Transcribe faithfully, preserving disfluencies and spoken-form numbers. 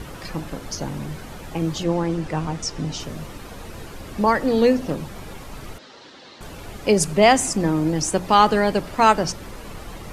comfort zone and join God's mission. Martin Luther is best known as the father of the Protestant